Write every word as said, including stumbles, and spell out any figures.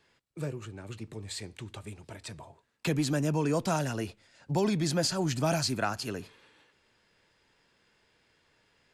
Veru, že navždy ponesiem túto vinu pred tebou. Keby sme neboli otáľali, boli by sme sa už dva razy vrátili.